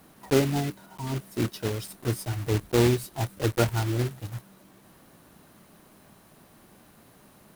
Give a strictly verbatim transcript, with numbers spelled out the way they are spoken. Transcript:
Termite haunt features resemble those of Abraham Lincoln.